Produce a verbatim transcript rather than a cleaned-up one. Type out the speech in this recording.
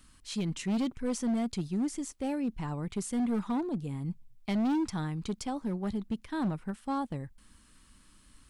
She entreated Percinet to use his fairy power to send her home again, and meantime to tell her what had become of her father.